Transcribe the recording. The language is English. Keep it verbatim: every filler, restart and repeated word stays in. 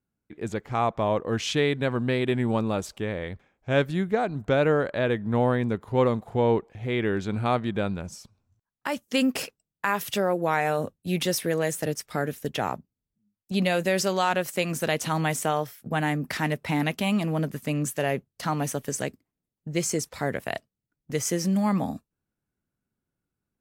is a cop-out or shade never made anyone less gay. Have you gotten better at ignoring the quote-unquote haters, and how have you done this? I think after a while, you just realize that it's part of the job. You know, there's a lot of things that I tell myself when I'm kind of panicking, and one of the things that I tell myself is like, this is part of it. This is normal.